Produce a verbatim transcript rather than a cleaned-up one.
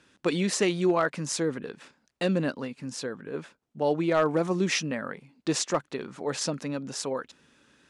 But you say you are conservative, eminently conservative, while we are revolutionary, destructive, or something of the sort.